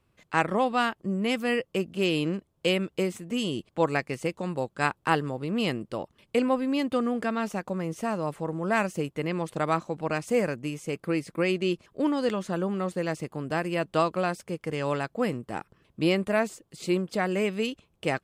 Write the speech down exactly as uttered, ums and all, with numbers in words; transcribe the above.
arroba Never Again M S D, por la que se convoca al movimiento. El movimiento nunca más ha comenzado a formularse y tenemos trabajo por hacer, dice Chris Grady, uno de los alumnos de la secundaria Douglas que creó la cuenta. Mientras, Shimcha Levy, que